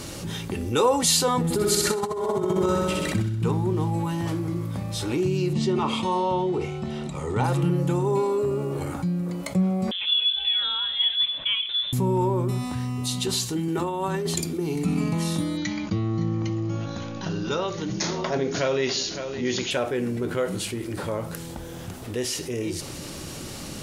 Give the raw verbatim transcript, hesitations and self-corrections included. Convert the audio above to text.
You know something's coming, but you don't know when. It's leaves in a hallway, a rattling door. For it's just the noise it makes. I love the noise. I'm in Crowley's Music Shop in McCurtain Street in Cork. This is